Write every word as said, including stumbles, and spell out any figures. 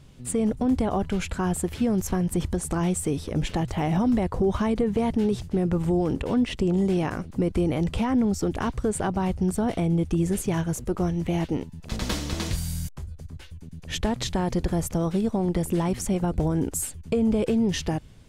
und der Ottostraße vierundzwanzig bis dreißig im Stadtteil Homberg-Hochheide werden nicht mehr bewohnt und stehen leer. Mit den Entkernungs- und Abrissarbeiten soll Ende dieses Jahres begonnen werden. Stadt startet Restaurierung des Lifesaver-Brunnens in der Innenstadt.